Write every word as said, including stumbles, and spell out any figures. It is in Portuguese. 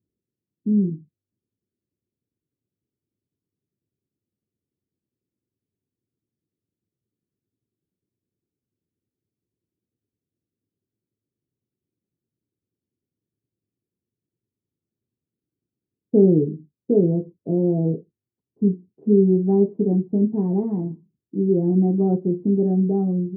Hum. Sei, sei, eh, que que vai tirando sem parar, e é um negócio, assim, grandão